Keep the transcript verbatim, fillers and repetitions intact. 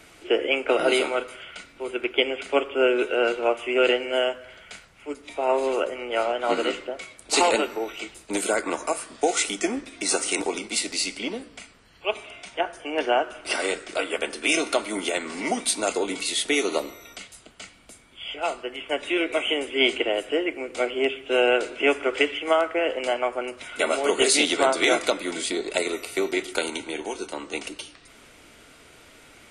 enkel alleen maar voor de bekende sporten uh, zoals wielrennen, voetbal en, ja, en al de rest. Hè. Zeg, en, nu vraag ik me nog af, boogschieten, is dat geen Olympische discipline? Klopt, ja, inderdaad. Ja, jij, jij bent wereldkampioen, jij moet naar de Olympische Spelen dan. Ja, dat is natuurlijk nog geen zekerheid. Hè. Ik moet nog eerst uh, veel progressie maken en dan nog een... Ja, maar progressie, je bent wereldkampioen, dus je, eigenlijk veel beter kan je niet meer worden dan, denk ik.